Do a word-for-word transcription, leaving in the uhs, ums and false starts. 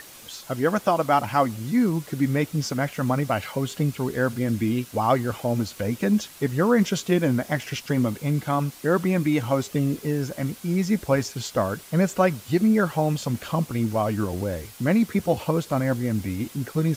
Have you ever thought about how you could be making some extra money by hosting through Airbnb while your home is vacant? If you're interested in an extra stream of income, Airbnb hosting is an easy place to start, and it's like giving your home some company while you're away. Many people host on Airbnb, including